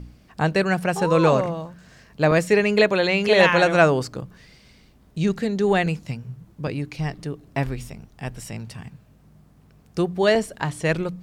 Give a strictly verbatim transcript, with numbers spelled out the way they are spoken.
Antes era una frase oh. dolor. La voy a decir en inglés, por la ley en inglés, claro. y después la traduzco. You can do anything, but you can't do everything at the same time. Tú puedes hacerlo